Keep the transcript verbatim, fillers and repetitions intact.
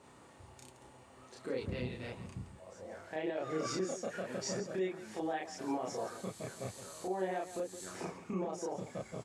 It's a great day today. I know, it's just, it's just big flex muscle. Four and a half foot muscle.